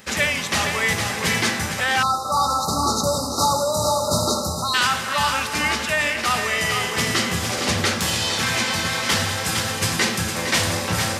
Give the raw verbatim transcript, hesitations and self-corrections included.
Change my way. Yeah, I promise to change my way. I promise to change my way.